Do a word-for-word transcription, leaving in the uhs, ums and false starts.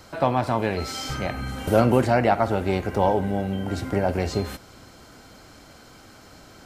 Thomas Novelis, ya. Kebetulan gue di sana diangkat sebagai ketua umum disiplin agresif.